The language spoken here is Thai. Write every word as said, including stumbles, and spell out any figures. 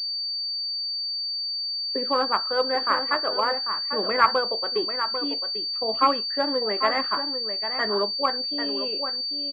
ซื้อโทรศัพท์เพิ่มด้วยค่ะถ้าเกิดว่าหนูไม่รับเบอร์ปกติไม่รับเบอร์ปกติโทรเข้าอีกเครื่องนึงเลยก็ได้ค่ะแต่หนูรบกวนพี่